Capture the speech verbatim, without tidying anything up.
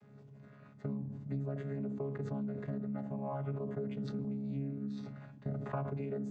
So we'd like to focus on the kind of methodological approaches that we use to propagate